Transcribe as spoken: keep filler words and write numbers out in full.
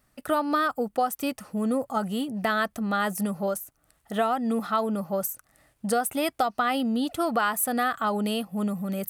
कार्यक्रममा उपस्थित हुनुअघि दाँत माझ्नुहोस् र नुहाउनुहोस् जसले तपाईँ मिठो वासना आउने हुनुहुनेछ।